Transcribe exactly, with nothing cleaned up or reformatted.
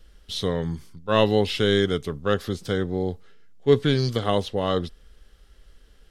some Bravo shade at the breakfast table, quipping the housewives